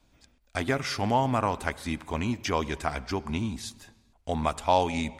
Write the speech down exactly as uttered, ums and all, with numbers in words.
اگر شما مرا تکذیب کنید جای تعجب نیست. امت‌هایی